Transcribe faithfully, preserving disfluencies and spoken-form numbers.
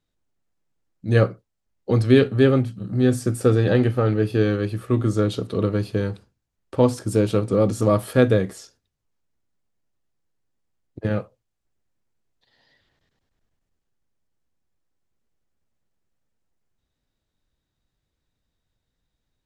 Ja. Und wäh- während mir ist jetzt tatsächlich eingefallen, welche, welche Fluggesellschaft oder welche Postgesellschaft war. Das war FedEx. Ja.